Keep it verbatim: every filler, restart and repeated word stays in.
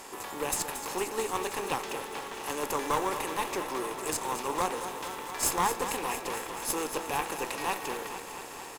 Rest completely on the conductor, and that the lower connector groove is on the rudder. Slide the connector so that the back of the connector